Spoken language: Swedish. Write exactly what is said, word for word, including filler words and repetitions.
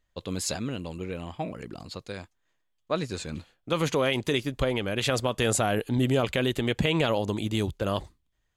att de är sämre än de du redan har ibland. Så att det var lite synd. Då förstår jag inte riktigt poängen med. Det känns som att det är en så här, vi mjölkar lite mer pengar av de idioterna.